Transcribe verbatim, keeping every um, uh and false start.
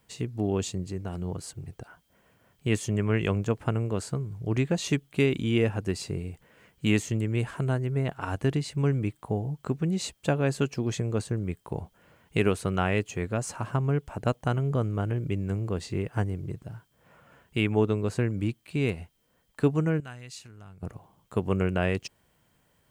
무엇인지 나누었습니다. 예수님을 영접하는 것은 우리가 쉽게 이해하듯이 예수님이 하나님의 아들이심을 믿고 그분이 십자가에서 죽으신 것을 믿고 이로써 나의 죄가 사함을 받았다는 것만을 믿는 것이 아닙니다. 이 모든 것을 믿기에 그분을 나의 신랑으로, 그분을 나의 주...